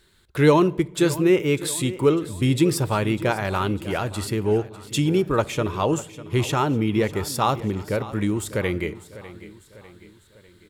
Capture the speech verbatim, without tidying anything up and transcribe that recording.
کریون pictures نے ایک sequel, Beijing safari کا اعلان کیا جسے وہ چینی پروڈکشن ہاؤس ہیشان میڈیا کے ساتھ مل کر پروڈیوس کریں گے۔